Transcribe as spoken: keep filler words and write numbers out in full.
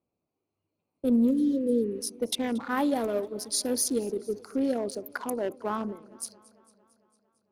In New Orleans, the term high yellow was associated with Creoles of colored Brahmins.